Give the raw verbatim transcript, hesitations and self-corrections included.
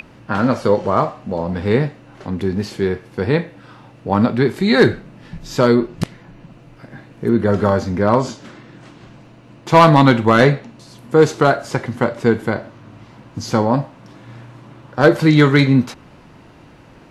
And I thought, well, while I'm here, I'm doing this for, for him, why not do it for you? So here we go, guys and girls. Time honoured way, first fret, second fret, third fret, and so on. Hopefully you're reading